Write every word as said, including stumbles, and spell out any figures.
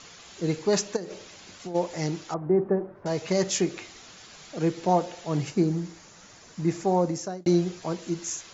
requested for an updated psychiatric report on him before deciding on its